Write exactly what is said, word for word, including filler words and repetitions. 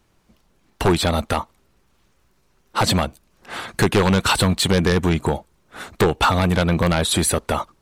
보이지 않았다. 하지만 그게 어느 가정집의 내부이고 또 방 안이라는 건 알 수 있었다.